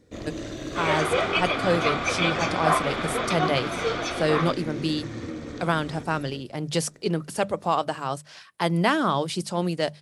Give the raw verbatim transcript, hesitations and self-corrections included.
has had COVID, she had to isolate for ten days. So not even be around her family and just in a separate part of the house. And now she's told me that